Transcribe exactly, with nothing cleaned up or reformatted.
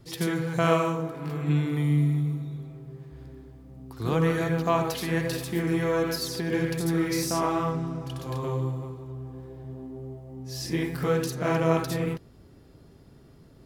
to help me. Gloria Patri et Filio et Spiritui Sancto, sic ut erat in